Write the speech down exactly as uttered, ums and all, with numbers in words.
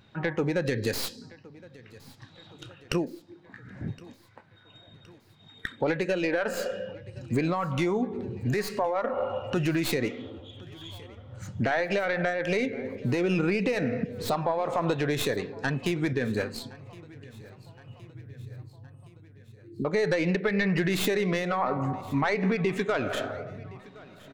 wanted to be the judges. True. Political leaders will not give this power to judiciary. Directly or indirectly, they will retain some power from the judiciary and keep with themselves. Okay, the independent judiciary may not, might be difficult